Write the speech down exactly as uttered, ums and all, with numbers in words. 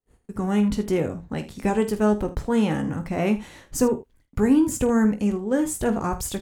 you're going to do. Like, you got to develop a plan, okay? So brainstorm a list of obstacles